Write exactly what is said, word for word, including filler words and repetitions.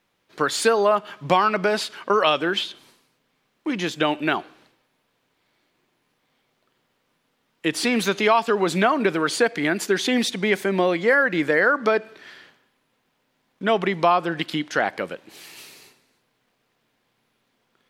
Priscilla, Barnabas, or others. We just don't know. It seems that the author was known to the recipients. There seems to be a familiarity there, but nobody bothered to keep track of it.